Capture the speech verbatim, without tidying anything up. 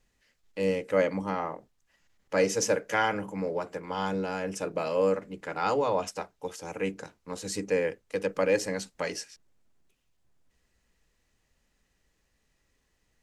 eh, que vayamos a países cercanos como Guatemala, El Salvador, Nicaragua o hasta Costa Rica. No sé si te, qué te parecen esos países.